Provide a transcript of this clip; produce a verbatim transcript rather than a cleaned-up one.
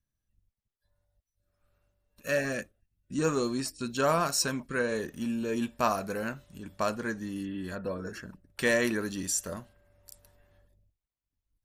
Eh, io avevo visto già sempre il, il padre, il padre di Adolescent, che è il regista.